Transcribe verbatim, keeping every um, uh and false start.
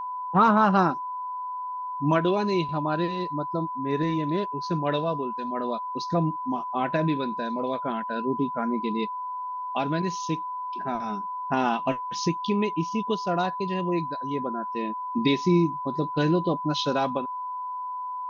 हाँ हाँ हाँ। मड़वा नहीं, हमारे मतलब मेरे ये में उसे मड़वा बोलते हैं, मड़वा उसका म- आटा भी बनता है, मड़वा का आटा रोटी खाने के लिए। और मैंने सिक हाँ हाँ, और सिक्किम में इसी को सड़ा के जो है वो एक ये बनाते हैं, देसी मतलब कह लो तो अपना शराब